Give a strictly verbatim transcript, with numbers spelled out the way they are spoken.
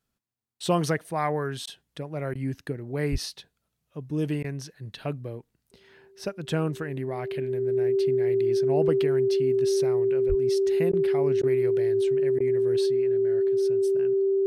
Songs like Flowers, Don't Let Our Youth Go to Waste, Oblivions, and Tugboat set the tone for indie rock headed in the nineteen nineties and all but guaranteed the sound of at least ten college radio bands from every university in America since then.